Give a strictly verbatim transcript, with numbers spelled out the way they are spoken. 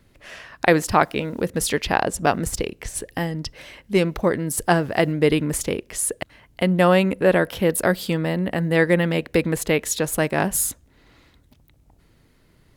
I was talking with Mister Chaz about mistakes and the importance of admitting mistakes and knowing that our kids are human and they're going to make big mistakes just like us.